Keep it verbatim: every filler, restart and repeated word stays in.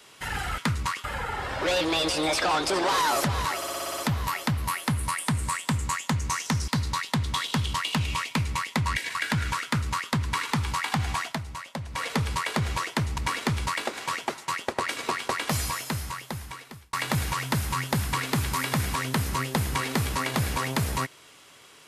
Rave Nation has gone too wild.